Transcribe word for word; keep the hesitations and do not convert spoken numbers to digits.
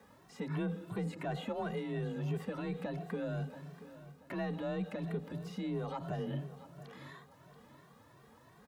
ces deux prédications et je ferai quelques clins d'œil, quelques petits rappels.